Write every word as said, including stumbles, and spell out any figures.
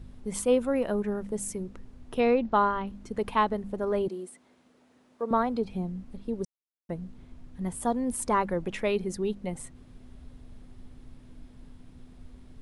The savory odor of the soup, carried by to the cabin for the ladies, reminded him that he was starving, and a sudden stagger betrayed his weakness.